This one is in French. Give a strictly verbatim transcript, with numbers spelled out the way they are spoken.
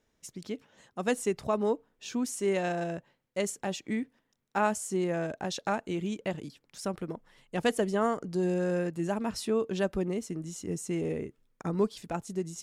expliquer. En fait, c'est trois mots. Shu, c'est euh, S H U. A, c'est euh, H A et Ri, R I, tout simplement. Et en fait, ça vient de, des arts martiaux japonais. C'est, une, c'est un mot qui fait partie de